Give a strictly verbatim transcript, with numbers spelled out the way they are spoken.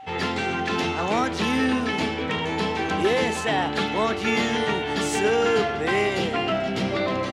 I want you, yes, I want you so bad.